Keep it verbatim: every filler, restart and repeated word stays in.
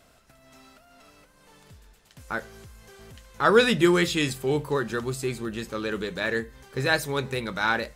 I I really do wish his full court dribble sticks were just a little bit better, because that's one thing about it.